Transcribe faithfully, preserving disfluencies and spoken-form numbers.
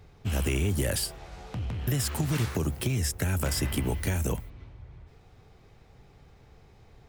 una de ellas. Descubre por qué estabas equivocado.